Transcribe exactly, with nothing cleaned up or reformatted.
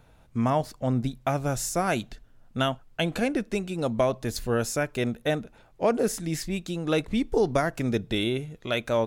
mouth on the other side. Now, I'm kind of thinking about this for a second, and honestly speaking, like people back in the day, like our